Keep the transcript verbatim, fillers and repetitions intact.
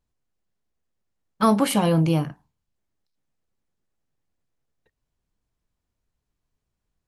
嗯，不需要用电。